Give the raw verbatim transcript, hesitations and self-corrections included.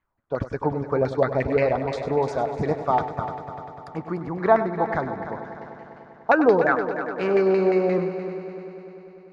Torse comunque la sua carriera mostruosa, se l'è fatta, e quindi un grande in bocca al lupo. Allora, ehm...